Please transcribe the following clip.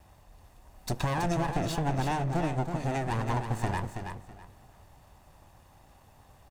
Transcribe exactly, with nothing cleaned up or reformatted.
dukaanadii markay isu bedeleen guriga ku xigay waa noo ku filan